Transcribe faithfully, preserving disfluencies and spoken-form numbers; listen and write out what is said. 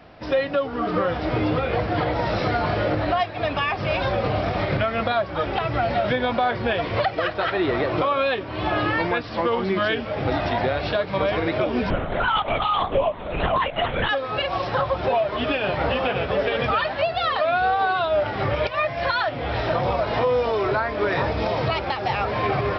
Say no rude words. Like I'm embarrassing. You're not going to embarrass me? On camera, no. You think I'm embarrass me? Where's that video? Get oh, mate. This is Rosemary. On YouTube, yeah? Shag my mate. It's going to be cool. No, I didn't. What? You didn't? You didn't? You didn't? I didn't! Oh. You're a cunt! Oh, language. Black that bit out.